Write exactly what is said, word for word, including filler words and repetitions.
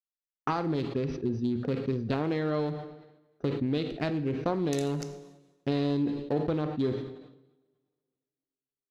automate this is you click this down arrow, click make editor thumbnail, and open up your